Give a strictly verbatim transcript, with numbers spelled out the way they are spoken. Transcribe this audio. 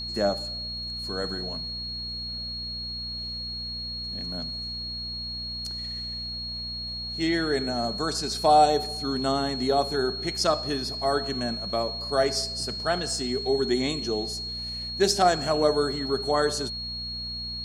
death for everyone. Amen. Here in uh, verses five through nine, the author picks up his argument about Christ's supremacy over the angels. This time, however, he requires his